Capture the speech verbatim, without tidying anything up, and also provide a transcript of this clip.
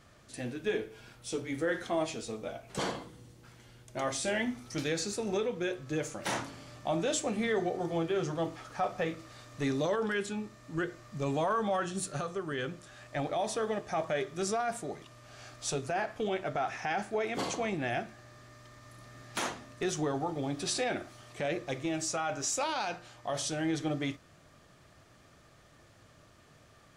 tend to do. So be very conscious of that. Now our centering for this is a little bit different. On this one here, what we're going to do is we're going to palpate the lower margin, the lower margins of the rib, and we also are going to palpate the xiphoid. So that point about halfway in between that is where we're going to center. Okay, again, side to side, our centering is going to be